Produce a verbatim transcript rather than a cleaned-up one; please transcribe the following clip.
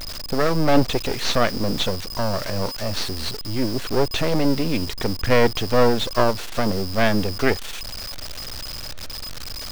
The romantic excitements of R L S's youth were tame indeed compared to those of Fanny van der Grift.